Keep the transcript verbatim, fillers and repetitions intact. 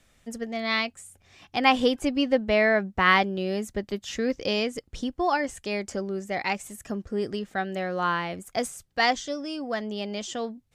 with an ex. And I hate to be the bearer of bad news, but the truth is people are scared to lose their exes completely from their lives, especially when the initial